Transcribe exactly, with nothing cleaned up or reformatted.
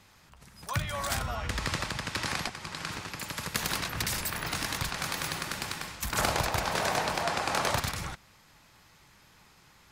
One of your allies.